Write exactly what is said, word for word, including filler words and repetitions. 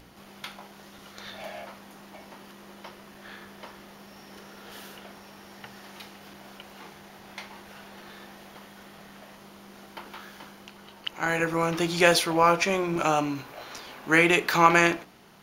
Alright everyone, thank you guys for watching. Um, rate it, comment.